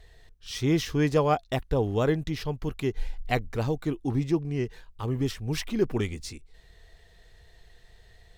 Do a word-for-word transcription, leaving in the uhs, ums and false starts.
শেষ হয়ে যাওয়া একটা ওয়ারেন্টি সম্পর্কে এক গ্রাহকের অভিযোগ নিয়ে আমি বেশ মুশকিলে পড়ে গেছি।